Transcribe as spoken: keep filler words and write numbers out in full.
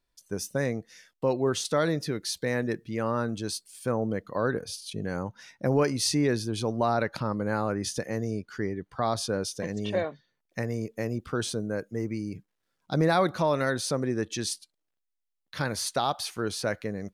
this thing, but we're starting to expand it beyond just filmic artists, you know? And what you see is there's a lot of commonalities to any creative process, to That's any, true. any, any person that maybe, I mean, I would call an artist somebody that just kind of stops for a second and